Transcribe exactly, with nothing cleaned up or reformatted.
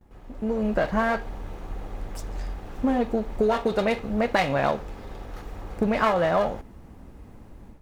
มึงแต่ถ้าไม่กูกูว่ากูจะไม่ไม่แต่งแล้วกูไม่เอาแล้ว